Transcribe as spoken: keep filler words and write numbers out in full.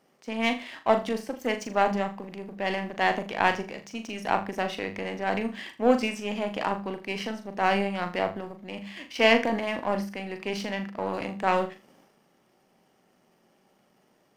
अच्छे हैं और जो सबसे अच्छी बात जो आपको वीडियो को पहले मैंने बताया था कि आज एक अच्छी चीज़ आपके साथ शेयर करने जा रही हूँ, वो चीज़ ये है कि आपको लोकेशंस बता रही हूँ। यहाँ पे आप लोग अपने शहर का नेम और इसका लोकेशन और इनका